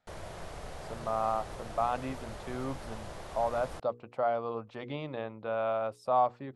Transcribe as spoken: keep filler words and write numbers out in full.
some uh, some bondies and tubes and all that stuff to try a little jigging, and uh, saw a few